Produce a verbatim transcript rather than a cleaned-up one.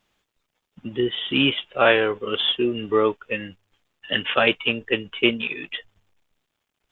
The ceasefire was soon broken and fighting continued.